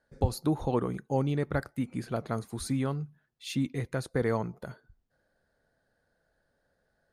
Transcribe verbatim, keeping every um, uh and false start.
Se post du horoj oni ne praktikis la transfuzion, ŝi estas pereonta.